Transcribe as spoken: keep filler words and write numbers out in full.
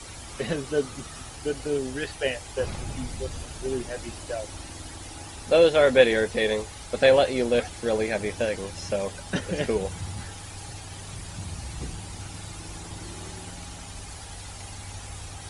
the, the the wristbands that lift really heavy stuff. Those are a bit irritating, but they let you lift really heavy things, so it's cool.